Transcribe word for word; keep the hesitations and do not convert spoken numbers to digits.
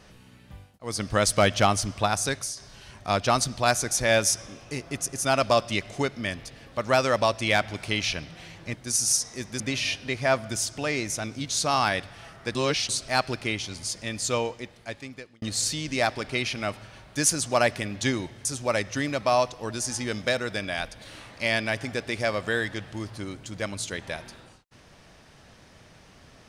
I was impressed by Johnson Plastics. Uh, Johnson Plastics has, it, it's, it's not about the equipment, but rather about the application. And this is, it, they, sh they have displays on each side that push applications. And so it, I think that when you see the application of, this is what I can do, this is what I dreamed about, or this is even better than that. And I think that they have a very good booth to, to demonstrate that.